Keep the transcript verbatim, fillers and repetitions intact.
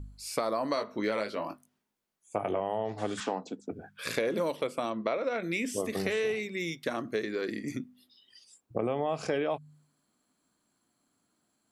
سلام بر پویا رجامند. سلام، حال شما چطوره؟ خیلی مخلصم برادر. نیستی، خیلی کم پیدایی. والا ما خیلی آف...